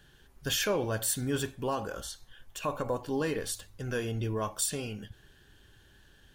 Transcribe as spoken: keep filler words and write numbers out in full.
The show lets music bloggers talk about the latest in the indie rock scene.